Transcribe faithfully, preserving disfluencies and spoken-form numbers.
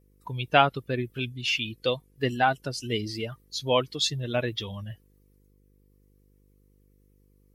comitato per il plebiscito dell'Alta Slesia svoltosi nella regione.